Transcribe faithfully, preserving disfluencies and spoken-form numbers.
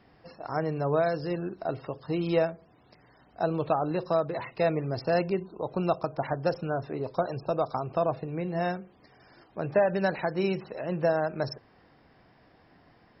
عن النوازل الفقهية المتعلقة بأحكام المساجد، وكنا قد تحدثنا في لقاء سبق عن طرف منها، وانتهى بنا الحديث عند مسألة